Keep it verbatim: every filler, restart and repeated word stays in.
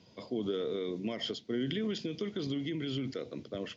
хода марша справедливости, но только с другим результатом. Потому что